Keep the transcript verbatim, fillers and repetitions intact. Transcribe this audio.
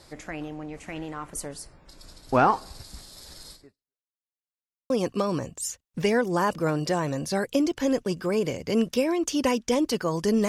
Your training when you're training officers? Well, brilliant moments. Their lab-grown diamonds are independently graded and guaranteed identical to